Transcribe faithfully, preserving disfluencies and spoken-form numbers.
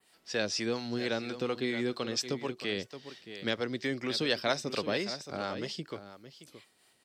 O sea, ha sido muy grande todo lo que he vivido con esto porque me ha permitido incluso viajar hasta otro país, a México.